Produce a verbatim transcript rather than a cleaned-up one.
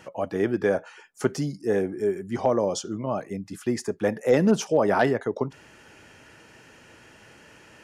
og David der, fordi øh, vi holder os yngre end de fleste. Blandt andet tror jeg, jeg kan jo kun